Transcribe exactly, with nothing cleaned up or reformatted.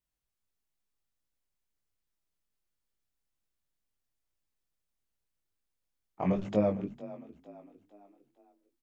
عملتها قبل.